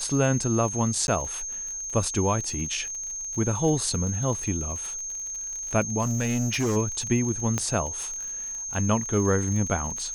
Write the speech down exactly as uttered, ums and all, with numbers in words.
Let's learn to love oneself. Thus do I teach, with a wholesome and healthy love, that one may endure to be with oneself, and not go roving about,